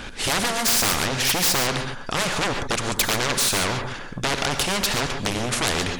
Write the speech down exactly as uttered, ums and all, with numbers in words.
Heaving a sigh, she said, "I hope it will turn out so, but I can't help being afraid."